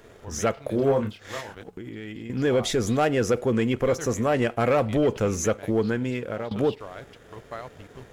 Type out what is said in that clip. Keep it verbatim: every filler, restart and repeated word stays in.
закон, и вообще знание закона, и не просто знание, а работа с законами, работа.